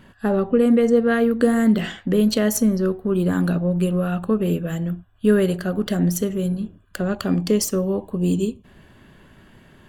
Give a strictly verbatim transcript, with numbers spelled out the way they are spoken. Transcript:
Abakulembeze ba Uganda benkyasinze okuwulira nga boogerwako be bano: Yoweri Kaguta Museveni, Kabaka Muteesa owookubiri,